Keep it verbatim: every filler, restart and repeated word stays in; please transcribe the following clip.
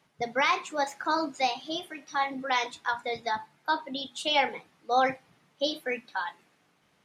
The branch was called the Haverton Branch after the company chairman, Lord Haverton.